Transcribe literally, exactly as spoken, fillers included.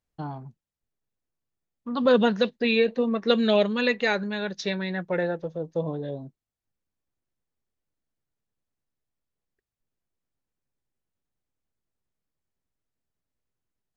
हाँ, तो ब- मतलब तो ये तो मतलब नॉर्मल है कि आदमी अगर छह महीने पढ़ेगा तो फिर तो हो जाएगा।